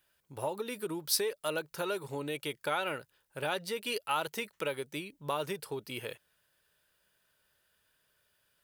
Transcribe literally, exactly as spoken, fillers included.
भौगोलिक रूप से अलग-थलग होने के कारण राज्य की आर्थिक प्रगति बाधित होती है।